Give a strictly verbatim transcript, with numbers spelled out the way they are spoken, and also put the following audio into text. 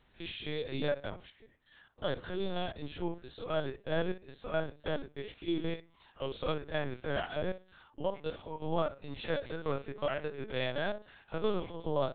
في الشيء أي آخر شيء. طيب خلينا نشوف السؤال الثالث. السؤال الثالث بيحكي لي أو السؤال الثاني الفرع ألف، وضح خطوات إنشاء جدول في قاعدة البيانات. هذول الخطوات